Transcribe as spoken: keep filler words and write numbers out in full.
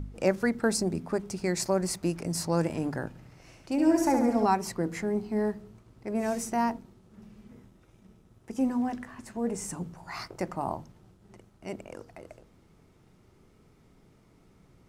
Every person be quick to hear, slow to speak, and slow to anger. Do you notice I read a lot of scripture in here? Have you noticed that? But you know what? God's word is so practical. And